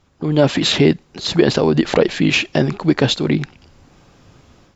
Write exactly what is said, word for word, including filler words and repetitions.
tuna fish head, sweet and sour deep fried fish, and kuih kasturi.